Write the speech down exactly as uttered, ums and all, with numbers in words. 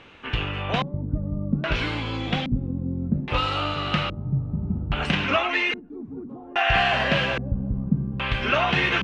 L'envie de tout foutre en l'air, l'envie de